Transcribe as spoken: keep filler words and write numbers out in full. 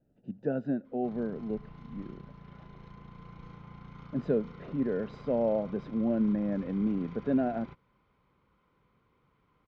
He doesn't overlook you. And so Peter saw this one man in need. But then I